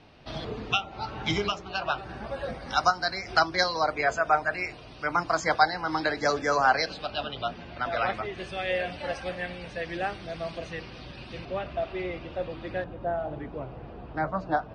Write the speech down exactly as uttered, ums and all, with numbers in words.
Bang, izin Bang sebentar Bang. Abang tadi tampil luar biasa Bang. Tadi memang persiapannya memang dari jauh-jauh hari atau seperti apa nih Bang penampilannya Bang? Sesuai yang respon yang saya bilang, memang Persib tim kuat tapi kita buktikan kita lebih kuat. Nervous nggak?